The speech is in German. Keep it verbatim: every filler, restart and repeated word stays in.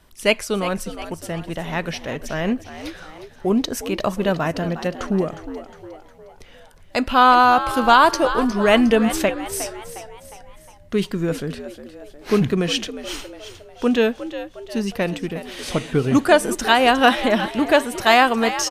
sechsundneunzig Prozent wiederhergestellt sein. Und es geht auch wieder weiter mit der Tour. Ein paar private und random Facts. Durchgewürfelt. Bunt gemischt. Bunte Süßigkeiten-Tüte. Lukas ist drei Jahre, ja, Lukas ist drei Jahre mit